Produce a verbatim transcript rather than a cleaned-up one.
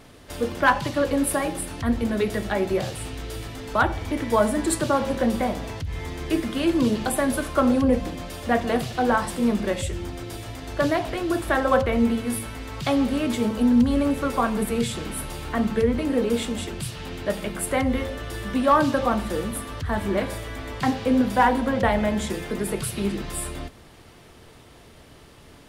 with practical insights and innovative ideas. But it wasn't just about the content. It gave me a sense of community that left a lasting impression. Connecting with fellow attendees, engaging in meaningful conversations, and building relationships that extended beyond the conference have left an invaluable dimension to this experience.